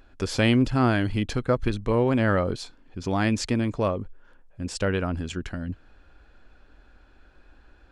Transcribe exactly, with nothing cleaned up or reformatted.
At the same time, he took up his bow and arrows, his lion skin and club, and started on his return.